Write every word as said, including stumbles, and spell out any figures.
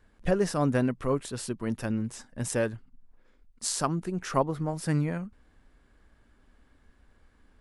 Pelisson then approached the superintendent and said, "Something troubles Monseigneur?"